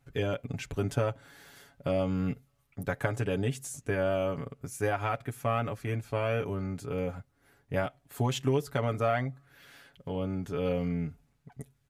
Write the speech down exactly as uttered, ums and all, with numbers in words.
eher ein Sprinter. Ähm, da kannte der nichts. Der ist sehr hart gefahren auf jeden Fall und äh, ja, furchtlos kann man sagen. Und ähm,